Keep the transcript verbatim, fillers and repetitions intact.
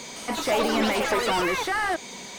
Shady and Matrix on the show.